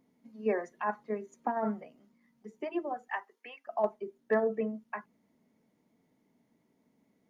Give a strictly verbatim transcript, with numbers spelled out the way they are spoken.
years after its founding, the city was at the peak of its building activity.